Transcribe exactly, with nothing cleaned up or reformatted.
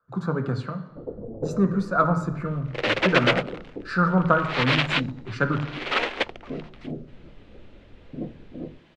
Coût de fabrication. Disney plus avance ses pions prudemment. Changement de tarif pour Unity et Shadow.